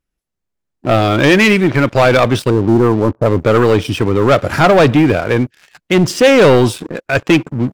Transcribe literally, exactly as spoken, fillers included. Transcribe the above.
Uh, and it even can apply to, obviously, a leader wants to have a better relationship with a rep. But how do I do that? And in sales, I think